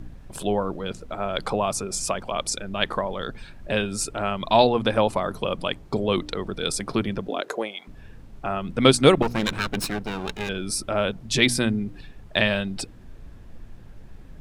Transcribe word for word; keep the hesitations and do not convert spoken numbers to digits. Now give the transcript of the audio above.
floor with uh, Colossus, Cyclops, and Nightcrawler as um, all of the Hellfire Club like gloat over this, including the Black Queen. Um, the most notable thing that happens here, though, is uh, Jason and